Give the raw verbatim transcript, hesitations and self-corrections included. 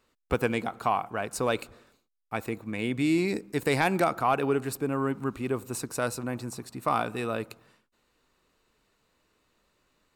but then they got caught, right? So like, I think maybe if they hadn't got caught, it would have just been a re- repeat of the success of nineteen sixty-five. They like